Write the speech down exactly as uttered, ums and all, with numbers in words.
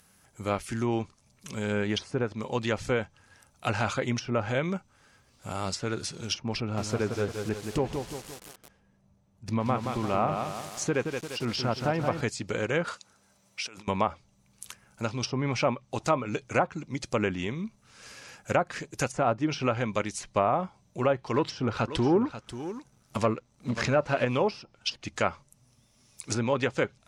ואפילו יש סרט מאוד יפה על החיים שלהם. הסרט, שמו של הסרט זה לתוך דממה גדולה, סרט של שעתיים וחצי בערך של דממה. אנחנו שומעים שם אותם רק מתפללים, רק את הצעדים שלהם ברצפה, אולי קולות של חתול, אבל מבחינת האנוש, שתיקה. וזה מאוד יפה.